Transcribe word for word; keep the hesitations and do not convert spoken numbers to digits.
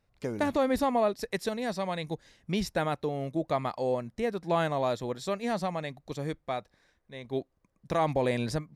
Kyllä. Tämä toimii samalla, että se on ihan sama, niin kuin, mistä mä tuun, kuka mä oon, tietyt lainalaisuudet. Se on ihan sama, niin kuin, kun sä hyppäät niin kuin trampoliinille, sä